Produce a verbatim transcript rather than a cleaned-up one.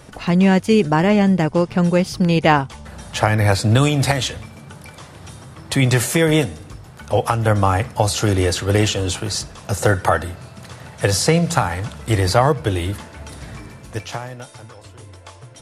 관여하지 말아야 한다고 경고했습니다. China has no intention to interfere in or undermine Australia's relations with a third party. At the same time, it is our belief that China and